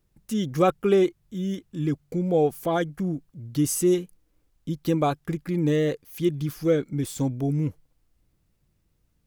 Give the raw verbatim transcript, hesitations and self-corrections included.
ti juak le i lekum faju gese i ken ba krikri ne fie difuɛ me sɔn bommu.